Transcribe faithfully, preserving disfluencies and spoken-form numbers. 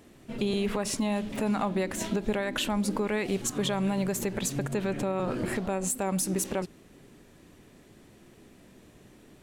I właśnie ten obiekt, dopiero jak szłam z góry i spojrzałam na niego z tej perspektywy, to chyba zdałam sobie sprawę,